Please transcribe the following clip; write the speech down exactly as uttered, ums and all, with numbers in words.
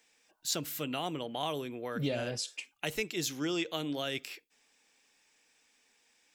some phenomenal modeling work. Yeah, that that's tr- I think is really unlike